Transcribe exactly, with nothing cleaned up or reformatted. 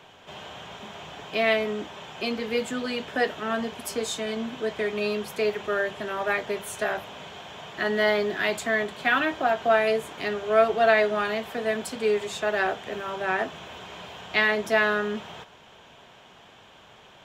and individually put on the petition with their names, date of birth, and all that good stuff. And then I turned counterclockwise and wrote what I wanted for them to do to shut up and all that. And um,